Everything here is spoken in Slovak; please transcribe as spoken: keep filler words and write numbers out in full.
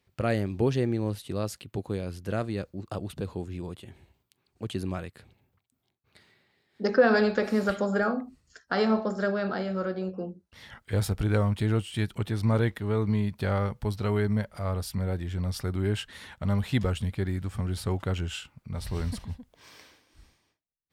Prajem Božej milosti, lásky, pokoja, zdravia a úspechov v živote. Otec Marek. Ďakujem veľmi pekne za pozdrav a jeho pozdravujem aj jeho rodinku. Ja sa pridávam tiež, otec Marek, veľmi ťa pozdravujeme a sme radi, že nás sleduješ a nám chýbaš niekedy, dúfam, že sa ukážeš na Slovensku.